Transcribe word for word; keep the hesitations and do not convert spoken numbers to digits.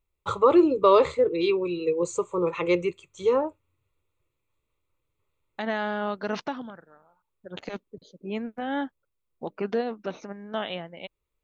اخبار البواخر ايه وال- والسفن والحاجات دي ركبتيها؟ انا جربتها مره، ركبت السفينه وكده، بس من نوع يعني ايه،